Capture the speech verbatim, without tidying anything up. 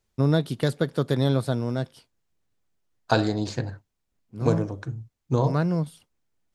Anunnaki, ¿qué aspecto tenían los Anunnaki? Alienígena. Bueno, No, lo que. ¿No? humanos.